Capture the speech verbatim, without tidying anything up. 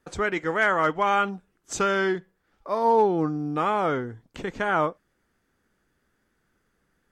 That's Eddie Guerrero. One, two. Oh, no. Kick out.